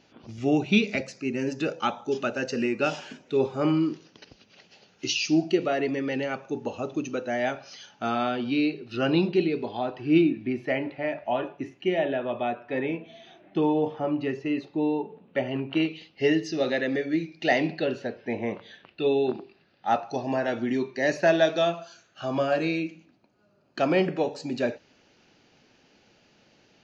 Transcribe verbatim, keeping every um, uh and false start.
वो ही एक्सपीरियंस्ड आपको पता चलेगा। तो हम इस शू के बारे में मैंने आपको बहुत कुछ बताया। आ, ये रनिंग के लिए बहुत ही डिसेंट है। और इसके अलावा बात करें तो हम जैसे इसको पहन के हिल्स वगैरह में भी क्लाइंब कर सकते हैं। तो आपको हमारा वीडियो कैसा लगा हमारे कमेंट बॉक्स में जाके